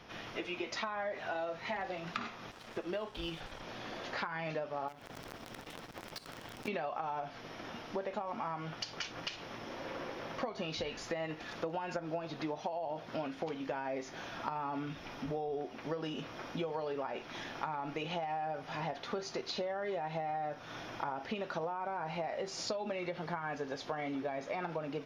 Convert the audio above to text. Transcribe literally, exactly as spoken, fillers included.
If you get tired of having the milky kind of, uh, you know, uh, what they call them, um, protein shakes, then the ones I'm going to do a haul on for you guys um, will really, you'll really like. Um, they have, I have Twisted Cherry, I have uh, Pina Colada, I have, it's so many different kinds of this brand, you guys, and I'm going to give